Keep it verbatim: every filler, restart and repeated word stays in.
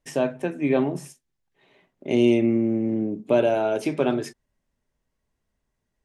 exactas, digamos, em, para, sí, para mezclar